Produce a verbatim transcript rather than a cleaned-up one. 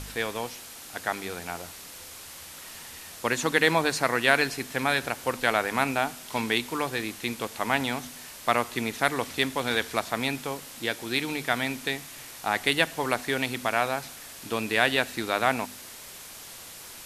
C O dos a cambio de nada. Por eso queremos desarrollar el sistema de transporte a la demanda con vehículos de distintos tamaños para optimizar los tiempos de desplazamiento y acudir únicamente a aquellas poblaciones y paradas donde haya ciudadanos